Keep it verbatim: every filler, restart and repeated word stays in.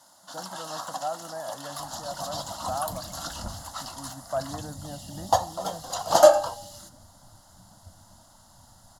Dentro da nossa casa, né? Aí a gente ia atrás de sala, tipo de palheirazinha assim bem fininha.